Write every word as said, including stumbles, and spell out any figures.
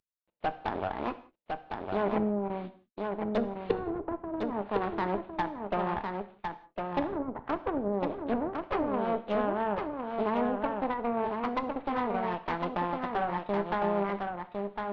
だったんだよね。だったんだよね。一生のところのその寂しさと寂しさと後に後の影響を何かしらで果たせてないんじゃないかみたいなところが心配なところが心配